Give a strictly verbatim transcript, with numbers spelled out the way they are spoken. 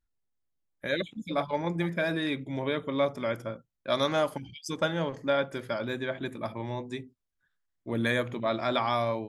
هي رحلة الأهرامات دي متهيألي الجمهورية كلها طلعتها، يعني أنا في محافظة تانية وطلعت في إعدادي رحلة الأهرامات دي، واللي هي بتبقى القلعة